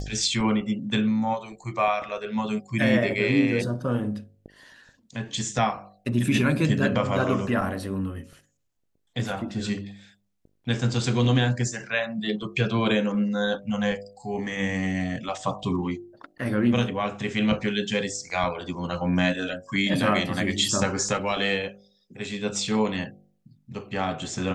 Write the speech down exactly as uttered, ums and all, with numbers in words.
espressioni, di- del modo in cui parla, del modo in cui ride, Eh, capito, che esattamente. eh, ci sta È che, difficile de- anche che da, debba da farlo lui. doppiare, secondo me. È Esatto, difficile da sì. doppiare. Nel senso, secondo me, anche se rende il doppiatore, non, non è come l'ha fatto lui. Eh, Però, capito? tipo, altri film più leggeri, sti cavoli, tipo una commedia tranquilla, che Esatto, non è sì, che ci ci sta sta. questa quale recitazione, doppiaggio, eccetera.